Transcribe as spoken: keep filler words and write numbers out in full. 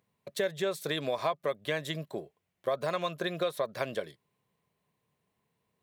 ଆଚାର୍ଯ୍ୟ ଶ୍ରୀ ମହାପ୍ରଜ୍ଞାଜୀଙ୍କୁ ପ୍ରଧାନମନ୍ତ୍ରୀଙ୍କ ଶ୍ରଦ୍ଧାଞ୍ଜଳି।